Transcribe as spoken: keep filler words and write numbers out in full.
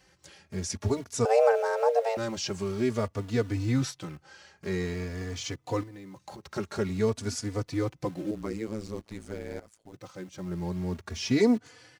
סיפורים קצרים על מעמד הביניים השברירי והפגיע בהיוסטון, שכל מיני מכות כלכליות וסביבתיות פגעו בעיר הזאת והפכו את החיים שם למאוד מאוד קשים.